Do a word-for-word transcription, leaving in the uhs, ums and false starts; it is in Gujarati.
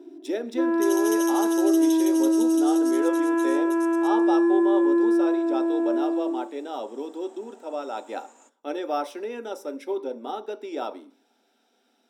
જેમ જેમ તેઓએ આ છોડ વિશે વધુ જ્ઞાન મેળવ્યું તેમ આ પાકોમાં વધુ સારી જાતો બનાવવા માટેના અવરોધો દૂર થવા લાગ્યા અને વાર્ષ્ણેયના સંશોધનમાં ગતિ આવી.